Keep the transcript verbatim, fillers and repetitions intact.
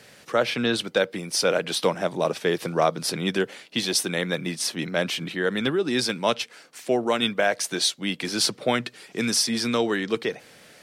impression is. But that being said, I just don't have a lot of faith in Robinson either. He's just the name that needs to be mentioned here. I mean, there really isn't much for running backs this week. Is this a point in the season, though, where you look at